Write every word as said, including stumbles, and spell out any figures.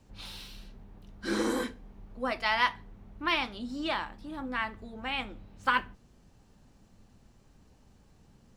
กูหายใจแล้วแม่งไอ้เหี้ยที่ทำงานกูแม่งสัตว์